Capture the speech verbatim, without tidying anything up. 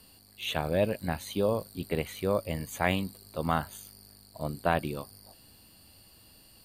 Javert nació y creció en Saint Thomas, Ontario.